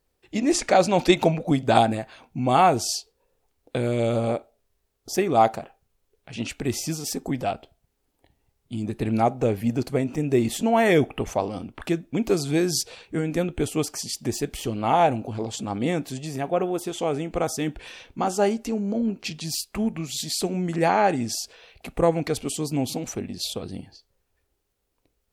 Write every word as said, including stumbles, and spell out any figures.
E nesse caso não tem como cuidar, né? Mas, uh, sei lá, cara. A gente precisa ser cuidado. E em determinado da vida tu vai entender isso. Não é eu que estou falando. Porque muitas vezes eu entendo pessoas que se decepcionaram com relacionamentos e dizem, agora eu vou ser sozinho para sempre. Mas aí tem um monte de estudos, e são milhares, que provam que as pessoas não são felizes sozinhas.